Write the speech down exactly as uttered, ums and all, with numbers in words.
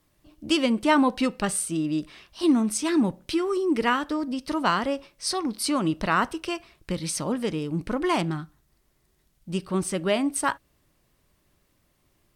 Diventiamo più passivi e non siamo più in grado di trovare soluzioni pratiche per risolvere un problema. Di conseguenza,